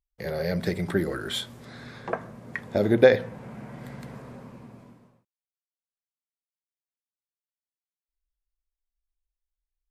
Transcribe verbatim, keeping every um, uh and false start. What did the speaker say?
and I am taking pre-orders. Have a good day.